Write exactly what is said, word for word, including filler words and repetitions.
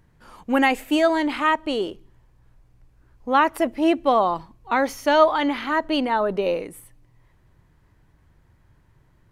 When I feel unhappy, lots of people are so unhappy nowadays.